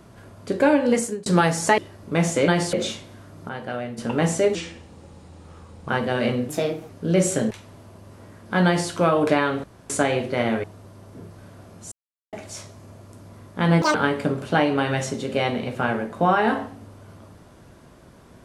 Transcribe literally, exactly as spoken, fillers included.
To go and listen to my saved message, I go into message, I go into listen, and I scroll down to the saved area. Select, and again I can play my message again if I require.